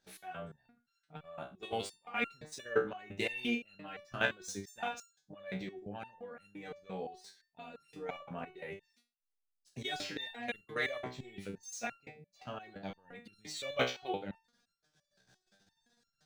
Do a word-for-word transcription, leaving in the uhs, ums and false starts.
found them. Uh, the most I consider my day and my time a success when I do one or any of those uh, throughout my day. Yesterday, I had a great opportunity for the second time ever, and it gives me so much hope.